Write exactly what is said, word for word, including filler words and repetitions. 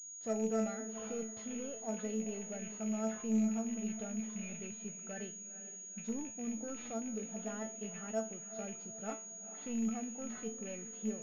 चौधमा सेठीले अजय देवगनसँग सिंघम रिटर्न्स निर्देशित गरे, जुन उनको सन् दुई हजार एघारको चलचित्र सिंघमको सिक्वेल थियो।